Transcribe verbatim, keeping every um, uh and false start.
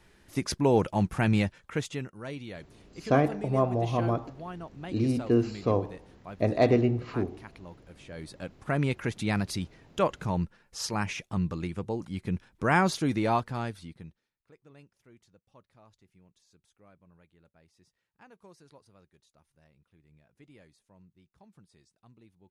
Explored on Premier Christian Radio. Syed Omar Mohammed, Leader Soul, and Adeline Fu. Catalogue of shows at premierchristianity.com slash unbelievable. You can browse through the archives. You can click the link through to the podcast if you want to subscribe on a regular basis. And, of course, there's lots of other good stuff there, including uh, videos from the conferences, Unbelievable